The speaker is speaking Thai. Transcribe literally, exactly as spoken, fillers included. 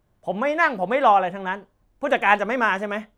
ผมไม่นั่งผมไม่รออะไรทั้งนั้นผู้จัดการจะไม่มาใช่ไหม